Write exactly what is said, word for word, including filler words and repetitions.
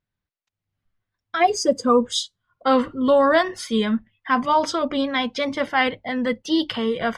Isotopes of lawrencium have also been identified in the decay of